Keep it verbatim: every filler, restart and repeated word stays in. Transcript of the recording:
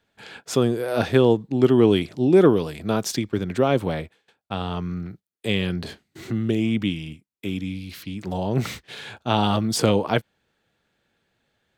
something a hill literally, literally not steeper than a driveway, um, and maybe eighty feet long. Um, so I